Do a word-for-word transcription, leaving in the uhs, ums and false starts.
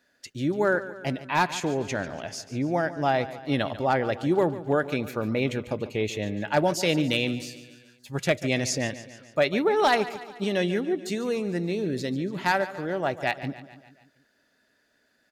you were an actual journalist. You weren't like, you know, a blogger. Like you were working for a major publication. I won't say any names to protect the innocent, but you were like, you know, you were doing the news and you had a career like that. And